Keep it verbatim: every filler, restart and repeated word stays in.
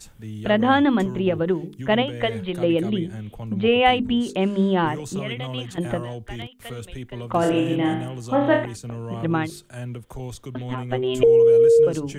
ಪ್ರಧಾನಮಂತ್ರಿಯವರು ಕರೈಕಲ್ ಜಿಲ್ಲೆಯಲ್ಲಿ ಜೆಐಪಿಎಂಇಆರ್ ಎರಡನೇ ಹಂತದ ಕಾಲೇಜಿನ ಹೊಸ ನಿರ್ಮಾಣ